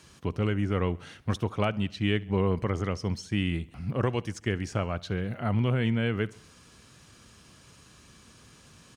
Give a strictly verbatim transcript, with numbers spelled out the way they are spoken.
po televízorov, množstvo chladničiek, bo prezeral som si robotické vysávače a mnohé iné veci.